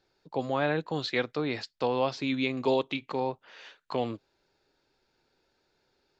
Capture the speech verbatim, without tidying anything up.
cómo era el concierto y es todo así bien gótico, con